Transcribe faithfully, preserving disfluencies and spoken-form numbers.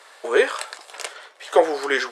Ouvrir. Puis quand vous voulez jouer,